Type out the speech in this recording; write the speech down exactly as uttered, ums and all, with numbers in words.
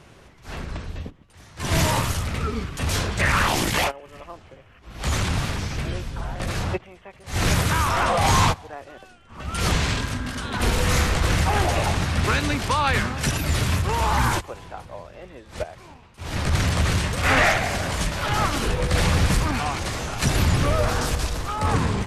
That was in a hump tree. fifteen seconds. After that end. Friendly fire! Put a shot all in his back.